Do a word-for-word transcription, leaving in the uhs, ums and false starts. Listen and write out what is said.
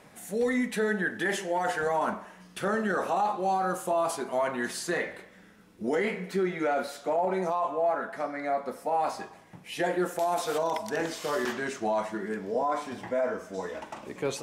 Before you turn your dishwasher on, turn your hot water faucet on your sink. Wait until you have scalding hot water coming out the faucet. Shut your faucet off, then start your dishwasher. It washes better for you. Because